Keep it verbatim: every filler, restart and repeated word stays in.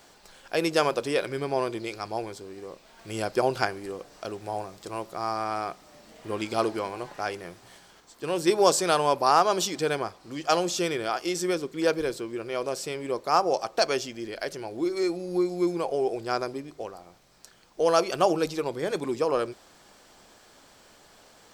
အဲ့ဒီကြမှာတတိယအမေမမောင်းတဲ့ဒီနေ့ငါမောင်းမယ်ဆိုပြီးတော့နေရာပြောင်းထိုင်ပြီးတော့အဲ့လိုမောင်းတာကျွန်တော်ကားလော်လီကားလို့ပြောမှာနော်ဒါကြီးနေကျွန်တော်ဈေးပေါ်ဆင်းလာတော့ဘာမှမရှိဘူးထဲထဲမှာလူအလုံးရှင်းနေတယ်အေးဆေးပဲဆို clear ဖြစ်တယ်ဆိုပြီးတော့နှစ်ယောက်သားဆင်းပြီးတော့ကားပေါ်အတက်ပဲရှိသေးတယ်အဲ့ချိန်မှာဝေးဝေးဝေးဝေးတော့အော်ညာတန်ပြီးအော်လာအော်လာပြီးအနောက်ကိုလှည့်ကြည့်တော့ဘယ်ကနေဘလို့ရောက်လာတယ်